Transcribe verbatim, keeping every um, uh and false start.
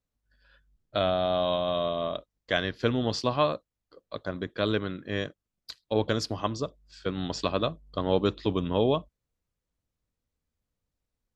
آه يعني فيلم مصلحة كان بيتكلم ان ايه. هو كان اسمه حمزة في فيلم مصلحة ده، كان هو بيطلب ان هو